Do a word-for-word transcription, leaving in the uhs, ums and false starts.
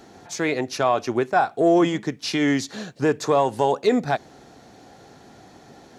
battery and charger with that, or you could choose the twelve volt impact